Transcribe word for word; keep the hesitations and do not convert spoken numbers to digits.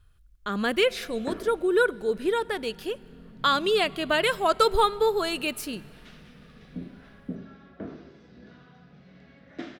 আমাদের সমুদ্রগুলোর গভীরতা দেখে আমি একেবারে হতভম্ব হয়ে গেছি!